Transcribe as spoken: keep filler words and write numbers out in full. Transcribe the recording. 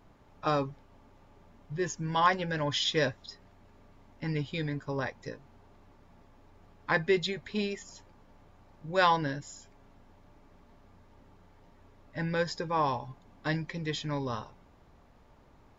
of this monumental shift in the human collective. I bid you peace, wellness, and most of all, unconditional love.